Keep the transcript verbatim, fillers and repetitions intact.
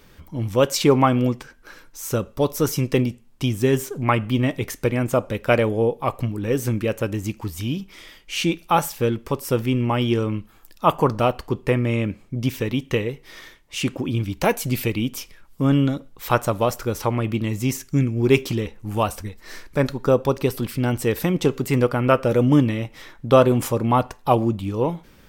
învăț și eu mai mult, să pot să sintetizez mai bine experiența pe care o acumulez în viața de zi cu zi și astfel pot să vin mai acordat cu teme diferite și cu invitați diferiți în fața voastră sau mai bine zis în urechile voastre. Pentru că podcastul Finanțe F M, cel puțin deocamdată, rămâne doar în format audio